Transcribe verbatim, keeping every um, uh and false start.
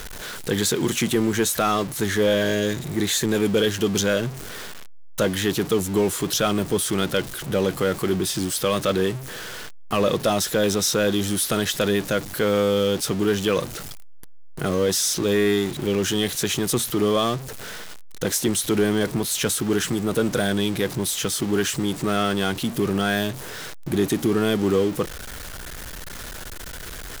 Takže se určitě může stát, že když si nevybereš dobře, takže tě to v golfu třeba neposune tak daleko, jako kdyby si zůstala tady. Ale otázka je zase, když zůstaneš tady, tak co budeš dělat? Jo, jestli vyloženě chceš něco studovat, tak s tím studiem, jak moc času budeš mít na ten trénink, jak moc času budeš mít na nějaký turnaje, kdy ty turnaje budou.